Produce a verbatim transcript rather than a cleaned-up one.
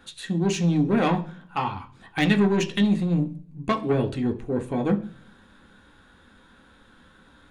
To wishing you well? Ah, I never wished anything but well to your poor father.